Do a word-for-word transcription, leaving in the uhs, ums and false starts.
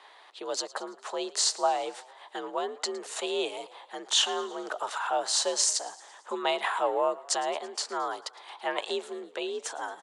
He was a complete slave, and went in fear and trembling of her sister, who made her work day and night, and even beat her.